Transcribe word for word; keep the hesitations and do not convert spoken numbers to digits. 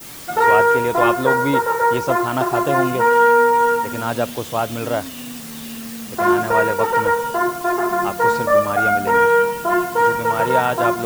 स्वाद के लिए तो आप लोग भी ये सब खाना खाते होंगे, लेकिन आज आपको स्वाद मिल रहा है, लेकिन आने वाले वक्त में आपको सिर्फ बीमारियां मिलेंगी। जो बीमारियां आज आप